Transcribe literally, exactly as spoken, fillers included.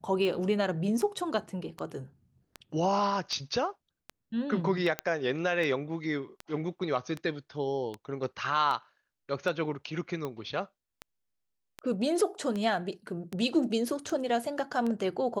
거기에 우리나라 민속촌 같은 게 있거든. 와, 진짜? 그럼 음. 거기 약간 옛날에 영국이, 영국군이 왔을 때부터 그런 거 다 역사적으로 기록해 놓은 곳이야? 그 민속촌이야. 미, 그 미국 민속촌이라 생각하면 되고